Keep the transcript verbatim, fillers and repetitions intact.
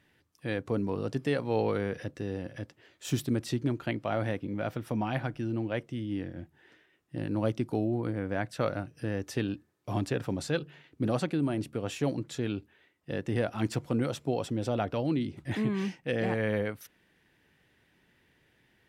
øh, på en måde. Og det er der, hvor øh, at, øh, at systematikken omkring biohacking, i hvert fald for mig, har givet nogle rigtig, øh, nogle rigtig gode øh, værktøjer øh, til at håndtere det for mig selv, men også har givet mig inspiration til øh, det her entreprenørspor, som jeg så har lagt oveni. Mm, ja. øh,